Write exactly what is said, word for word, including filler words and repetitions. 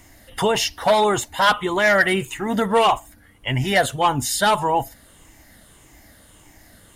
pushed Kohler's popularity through the roof, and he has won several